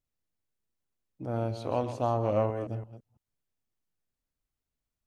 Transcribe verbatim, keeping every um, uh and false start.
ده سؤال صعب أوي ده.